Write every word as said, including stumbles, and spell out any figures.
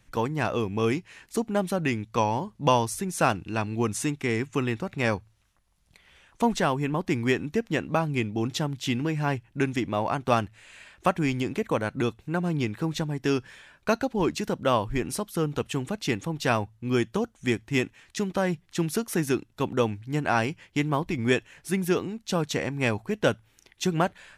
có nhà ở mới, giúp năm gia đình có bò sinh sản làm nguồn sinh kế vươn lên thoát nghèo. Phong trào hiến máu tình nguyện tiếp nhận ba nghìn bốn trăm chín mươi hai đơn vị máu an toàn. Phát huy những kết quả đạt được, năm hai nghìn không trăm hai mươi tư, các cấp hội chữ thập đỏ huyện Sóc Sơn tập trung phát triển phong trào người tốt việc thiện, chung tay, chung sức xây dựng cộng đồng nhân ái, hiến máu tình nguyện, dinh dưỡng cho trẻ em nghèo khuyết tật. Trước mắt,